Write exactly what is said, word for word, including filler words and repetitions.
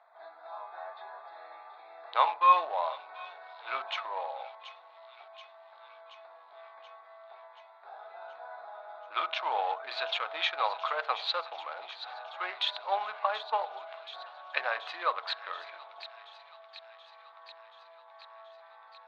Number one, Luttrell. Luttrell is a traditional Cretan settlement reached only by boat, an ideal excursion.